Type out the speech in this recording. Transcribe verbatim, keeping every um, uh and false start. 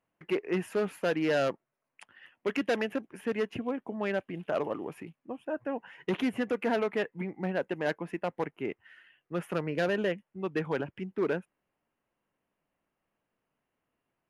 Que eso estaría... Porque también se, sería chivo el cómo ir a pintar o algo así. No sé, tengo... es que siento que es algo que, imagínate, me da cosita porque nuestra amiga Belén nos dejó las pinturas.